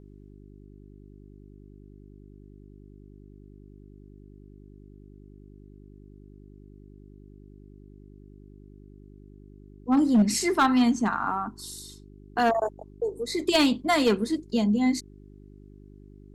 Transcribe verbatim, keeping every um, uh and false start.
往影视方面想啊，呃，也不是电影，那也不是演电视。